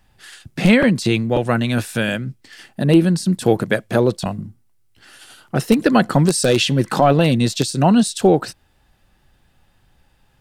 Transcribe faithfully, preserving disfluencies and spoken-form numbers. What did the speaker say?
parenting while running a firm, and even some talk about Peloton. I think that my conversation with Kylene is just an honest talk